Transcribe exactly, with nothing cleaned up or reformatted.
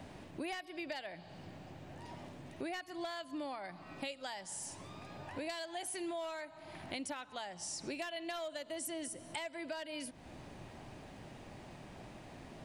We have to be better. We have to love more, hate less. We got to listen more and talk less. We got to know that this is everybody's